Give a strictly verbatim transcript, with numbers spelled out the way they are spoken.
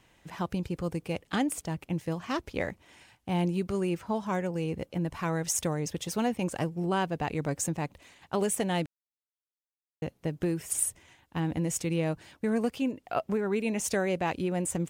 helping people to get unstuck and feel happier. And you believe wholeheartedly that in the power of stories, which is one of the things I love about your books. In fact, Alyssa and I, the, the booths um, in the studio, we were looking, we were reading a story about you and some